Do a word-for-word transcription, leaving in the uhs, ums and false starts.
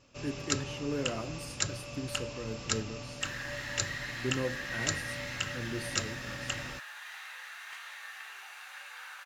It initially runs as two separate rivers, the North Esk and the South Esk.